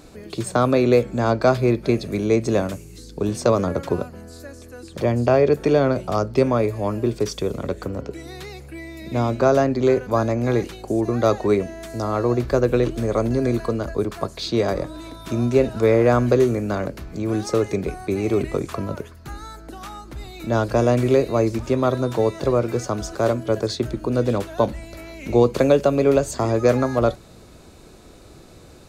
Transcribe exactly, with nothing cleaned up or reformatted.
കിസാമയിലെ നാഗ heritage വില്ലേജിലാണ് ഉത്സവം നടക്കുക. രണ്ടായിരത്തിലാണ് ആദ്യമായി ഹോൺബിൽ ഫെസ്റ്റിവൽ നടക്കുന്നത്. നാഗാലാൻഡിലെ വനങ്ങളിൽ കൂടുണ്ടാക്കുകയും നാടോടിക്കഥകളിൽ നിറഞ്ഞു നിൽക്കുന്ന ഒരു പക്ഷിയായ ഇന്ത്യൻ വേഴാമ്പലിൽ നിന്നാണ് ഈ ഉത്സവത്തിൻ്റെ പേര് ഉത്ഭവിക്കുന്നത്. നാഗാലാൻഡിലെ വൈവിധ്യമാർന്ന ഗോത്രവർഗ സംസ്കാരം പ്രദർശിപ്പിക്കുന്നതിനൊപ്പം ഗോത്രങ്ങൾ തമ്മിലുള്ള സഹകരണം വളർ